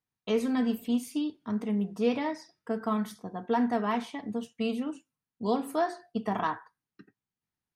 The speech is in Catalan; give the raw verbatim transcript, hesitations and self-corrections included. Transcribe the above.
És un edifici entre mitgeres que consta de planta baixa, dos pisos, golfes i terrat.